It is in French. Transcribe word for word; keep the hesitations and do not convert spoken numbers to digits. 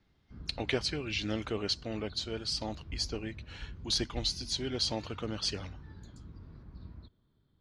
Au quartier originel correspond l'actuel centre historique où s'est constitué le centre commercial.